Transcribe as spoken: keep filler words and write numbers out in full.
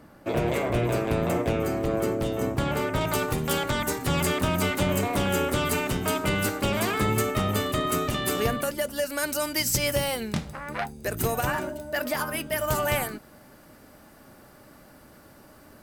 Li han tallat les mans a un dissident, per covard, per lladre i per dolent.